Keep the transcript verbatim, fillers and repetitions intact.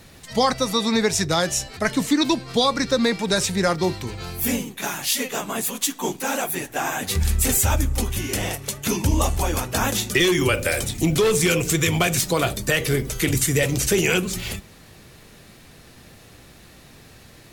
portas das universidades para que o filho do pobre também pudesse virar doutor. Vem cá, chega mais, vou te contar a verdade. Cê sabe por que é que o Lula apoia o Haddad? Eu e o Haddad, em doze anos, fizemos mais escola técnica que eles fizeram em cem anos.